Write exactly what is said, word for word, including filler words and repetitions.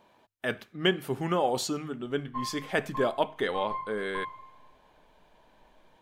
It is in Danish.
at mænd for hundrede år siden ville nødvendigvis ikke have de der opgaver, øh,